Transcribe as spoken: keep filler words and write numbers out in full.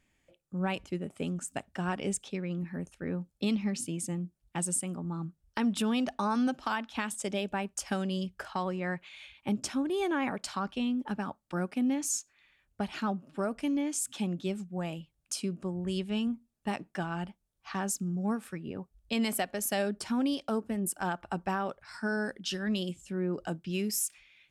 right through the things that God is carrying her through in her season as a single mom. I'm joined on the podcast today by Toni Collier, and Toni and I are talking about brokenness, but how brokenness can give way to believing that God has more for you. In this episode, Toni opens up about her journey through abuse,